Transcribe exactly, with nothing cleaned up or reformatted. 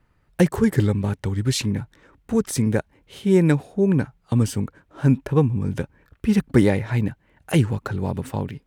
ꯑꯩꯈꯣꯏꯒ ꯂꯝꯕꯥ ꯇꯧꯔꯤꯕꯁꯤꯡꯅ ꯄꯣꯠꯁꯤꯡꯗ ꯍꯦꯟꯅ ꯍꯣꯡꯅ ꯑꯃꯁꯨꯡ ꯍꯟꯊꯕ ꯃꯃꯜꯗ ꯄꯤꯔꯛꯄ ꯌꯥꯏ ꯍꯥꯏꯅ ꯑꯩ ꯋꯥꯈꯜ ꯋꯥꯕ ꯐꯥꯎꯔꯤ꯫